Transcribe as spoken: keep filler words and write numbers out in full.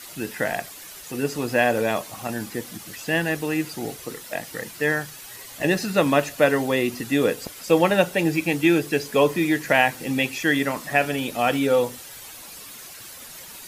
the track. So this was at about one hundred fifty percent, I believe, so we'll put it back right there. And this is a much better way to do it. So one of the things you can do is just go through your track and make sure you don't have any audio